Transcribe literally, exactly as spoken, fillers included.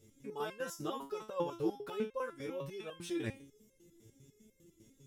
Minus નવ કરતાં વધુ કંઈ પણ વિરોધી રમશે નહીં.